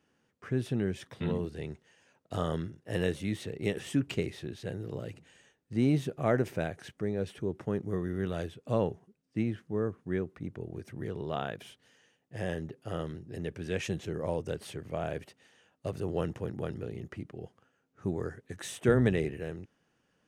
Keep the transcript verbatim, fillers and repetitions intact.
prisoners' clothing, mm. um, and as you said, you know, suitcases and the like. These artifacts bring us to a point where we realize, oh, these were real people with real lives, and um, and their possessions are all that survived of the one point one million people who were exterminated. And